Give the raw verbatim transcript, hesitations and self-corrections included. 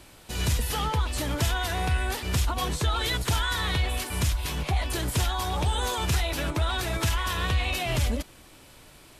So watch and learn, I won't show you twice. Head to toe, ooh, baby, run it right.